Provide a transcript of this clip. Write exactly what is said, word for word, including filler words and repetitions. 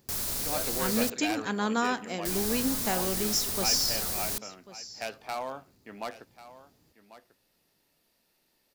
I'm meeting Anana at Luwing Terrace first. iPad or iPhone has power, your micro power, your micro